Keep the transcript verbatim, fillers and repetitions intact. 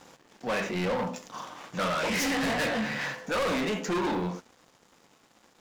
what I say, you want? No, no, no, you need two.